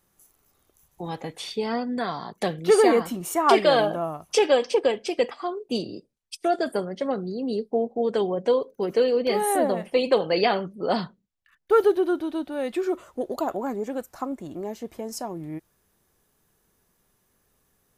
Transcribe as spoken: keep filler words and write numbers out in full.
我的天呐，等一这个也下，挺吓这个人的。这个这个这个汤底说的怎么这么迷迷糊糊的？我都我都有点似懂对，非懂的样子啊。对对对对对对对，就是我我感我感觉这个汤底应该是偏向于